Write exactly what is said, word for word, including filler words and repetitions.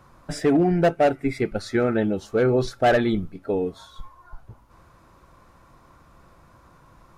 Segunda participación en los Juegos Paralímpicos.